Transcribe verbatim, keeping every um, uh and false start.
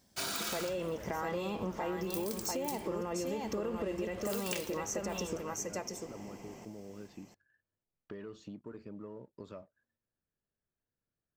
Emicranie, un paio di gocce con un olio vettore oppure diretamente massaggiate sul massaggiate sul como vos decís. Pero sí, por ejemplo, o sea,